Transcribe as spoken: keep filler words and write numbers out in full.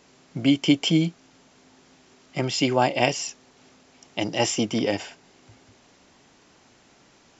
B T T M C Y S and S C D F